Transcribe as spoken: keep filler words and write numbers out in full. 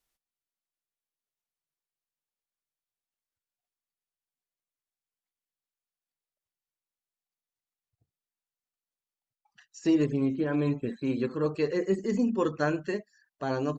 Sí, definitivamente, sí. Yo creo que e- es, es importante para no